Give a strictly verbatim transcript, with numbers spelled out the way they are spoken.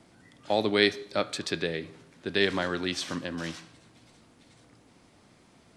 all the way up to today, the day of my release from Emory.